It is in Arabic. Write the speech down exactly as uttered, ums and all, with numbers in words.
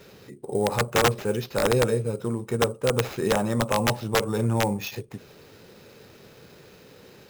وحتى رحت سرشت عليها لقيتها تقول كده وبتاع، بس يعني ايه ما طعمتش برضه لان هو مش حتة.